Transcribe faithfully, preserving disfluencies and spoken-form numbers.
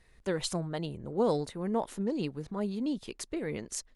There are still many in the world who are not familiar with my unique experience,